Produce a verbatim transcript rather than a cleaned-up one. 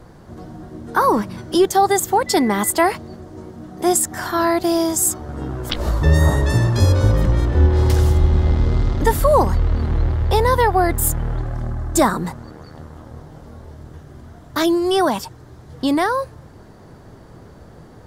Oh, you told his fortune, Master. This card is... the Fool. In other words, dumb. I knew it. You know,